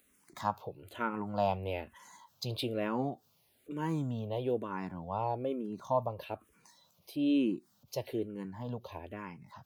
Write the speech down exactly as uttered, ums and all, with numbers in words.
ครับผมทางโรงแรมเนี่ยจริงๆแล้วไม่มีนโยบายหรือว่าไม่มีข้อบังคับที่จะคืนเงินให้ลูกค้าได้นะครับ